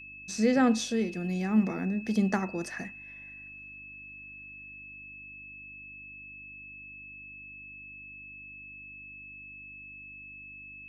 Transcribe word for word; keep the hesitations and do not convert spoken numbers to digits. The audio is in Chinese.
实际上吃也就那样吧，那毕竟大锅菜。